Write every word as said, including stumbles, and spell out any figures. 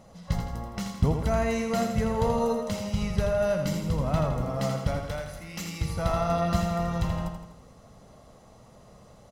都会は秒刻みの慌ただしさ